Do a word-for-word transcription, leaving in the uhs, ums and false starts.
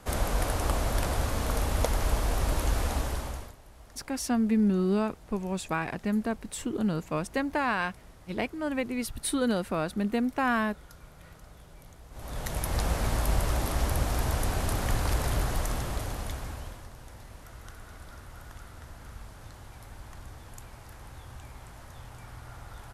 Mennesker, som vi møder på vores vej, og dem, der betyder noget for os. Dem, der heller ikke nødvendigvis betyder noget for os, men dem, der